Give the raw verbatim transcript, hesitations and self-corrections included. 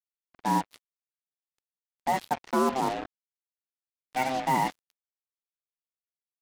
but there's a problem getting back.